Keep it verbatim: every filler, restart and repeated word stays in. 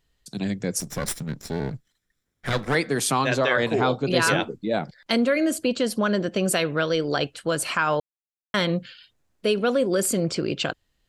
And I think that's a testament to how great their songs are and cool. how good yeah. they sounded. Yeah. And during the speeches, one of the things I really liked was how and they really listened to each other.